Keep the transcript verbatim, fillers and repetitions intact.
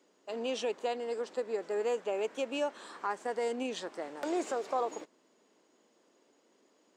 nižoj ceni nego što je bio. devedeset devet je bio, a sada je niža cena. Nisam skoro